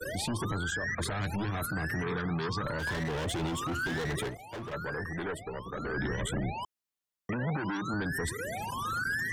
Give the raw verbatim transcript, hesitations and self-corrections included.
Det sidste for sæson, og så har de haft marginalerne med sig, og kommer også ind i slutspil, hvor man tænker, hold da, hvordan kunne det der spille op, og der lavede de også en ubevæbning, men for